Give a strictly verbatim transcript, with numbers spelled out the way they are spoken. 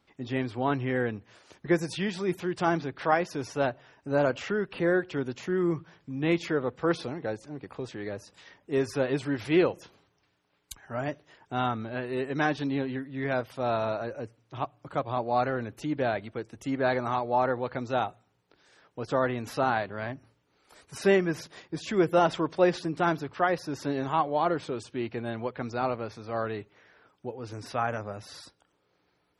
in James one here. And because it's usually through times of crisis that, that a true character, the true nature of a person, guys, let me get closer to you guys, is uh, is revealed. Right? Um, imagine you know, you, you have uh, a, a, hot, a cup of hot water and a tea bag. You put the tea bag in the hot water, what comes out? What's already inside, right? The same is, is true with us. We're placed in times of crisis in, in hot water, so to speak, and then what comes out of us is already what was inside of us.